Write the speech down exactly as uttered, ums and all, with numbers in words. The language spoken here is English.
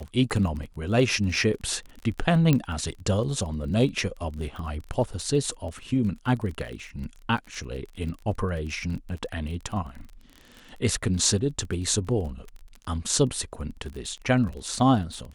economic relationships, depending as it does on the nature of the hypothesis of human aggregation actually in operation at any time, is considered to be subordinate and subsequent to this general science of